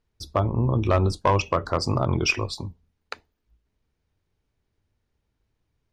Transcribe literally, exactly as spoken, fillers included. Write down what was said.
Landesbanken und Landesbausparkassen angeschlossen.